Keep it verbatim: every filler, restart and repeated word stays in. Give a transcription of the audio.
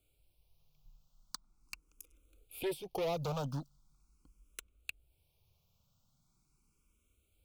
Fesu koa dona ju.